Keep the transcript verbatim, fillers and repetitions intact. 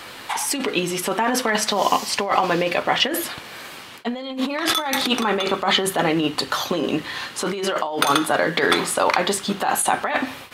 super easy. So that is where I still store all my makeup brushes. And then in here is where I keep my makeup brushes that I need to clean. So these are all ones that are dirty, so I just keep that separate.